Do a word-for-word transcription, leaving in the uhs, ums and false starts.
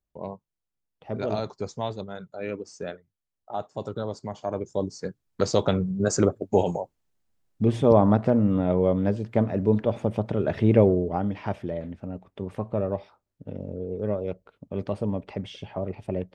اه. تحبه لا ولا؟ انا كنت بسمعه زمان ايوه، بس يعني قعدت فتره كده ما بسمعش عربي خالص يعني، بس هو كان الناس اللي بحبهم اه. بص هو عامة، هو منزل كام ألبوم تحفة الفترة الأخيرة وعامل حفلة يعني، فأنا كنت بفكر أروح. آه، إيه رأيك؟ ولا أنت أصلا ما بتحبش حوار الحفلات؟